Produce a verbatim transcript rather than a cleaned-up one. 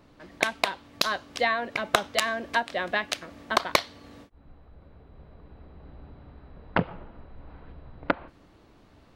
Up, up, up, down, up, up, down, up, down, back, down, up, up.